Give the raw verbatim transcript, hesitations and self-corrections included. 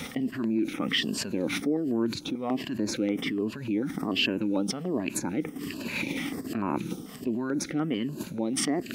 and permute functions. So there are four words, two off to this way, two over here. I'll show the ones on the right side. Um, the words come in one set